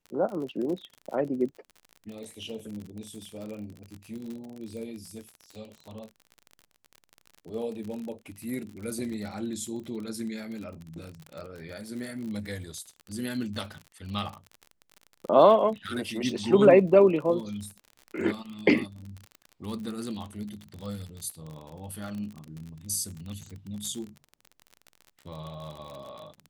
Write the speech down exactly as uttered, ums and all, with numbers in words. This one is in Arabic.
لا مش فينيسيوس، عادي جدا. لا اصل شايف ان فينيسيوس فعلا اتيتيود زي الزفت زي الخرا، ويقعد يبمبك كتير ولازم يعلي صوته ولازم يعمل أر- أر- يعني لازم يعمل مجال يا اسطى، لازم يعمل دكن في الملعب اه اه عشان مش مش يجيب اسلوب جول. لعيب دولي اه خالص. يا اسطى لا، الواد ده لازم عقليته تتغير يا اسطى. هو فعلا قبل ما يحس بنفخة نفسه ف